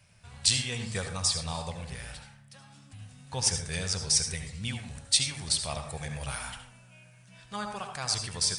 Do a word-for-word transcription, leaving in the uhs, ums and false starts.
Dia Internacional da Mulher. Com certeza você tem mil motivos para comemorar. Não é por acaso que você